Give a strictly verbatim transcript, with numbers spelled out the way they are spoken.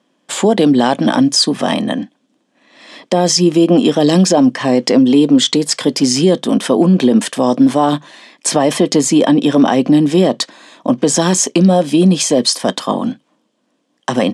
vor dem Laden an zu weinen. Da sie wegen ihrer Langsamkeit im Leben stets kritisiert und verunglimpft worden war, zweifelte sie an ihrem eigenen Wert und besaß immer wenig Selbstvertrauen. Aber in